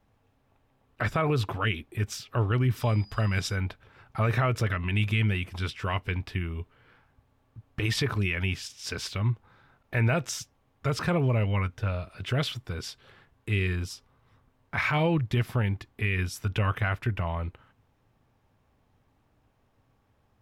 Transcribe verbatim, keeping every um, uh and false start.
I thought it was great. It's a really fun premise, and I like how it's like a mini game that you can just drop into basically any system. And that's that's kind of what I wanted to address with this, is how different is The Dark After Dawn